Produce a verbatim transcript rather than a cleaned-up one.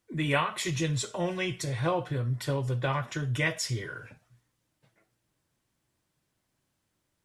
The oxygen's only to help him till the doctor gets here.